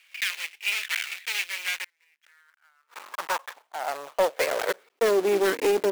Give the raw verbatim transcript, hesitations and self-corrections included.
account with Ingram, who is another major um, book um, wholesaler. So we were able